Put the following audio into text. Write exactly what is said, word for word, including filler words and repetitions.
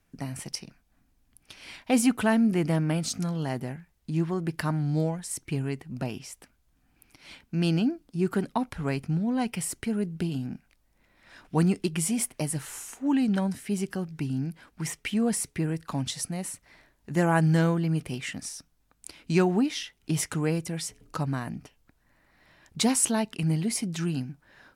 density. As you climb the dimensional ladder, you will become more spirit-based, meaning you can operate more like a spirit being. When you exist as a fully non-physical being with pure spirit consciousness, there are no limitations. Your wish is Creator's command. Just like in a lucid dream,